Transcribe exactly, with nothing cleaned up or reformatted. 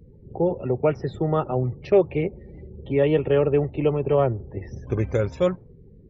a lo cual se suma a un choque que hay alrededor de un kilómetro antes. ¿Tuviste el sol?